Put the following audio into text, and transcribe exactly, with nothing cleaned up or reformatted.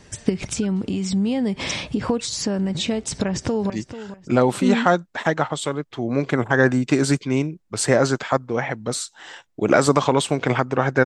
тем измены, и хочется начать с простого. دي لو في Мгм. حد حاجة حصلت وممكن الحاجة دي تأذي اتنين، بس هي أذت حد واحد بس، والأذى ده خلاص ممكن لحد الواحد ده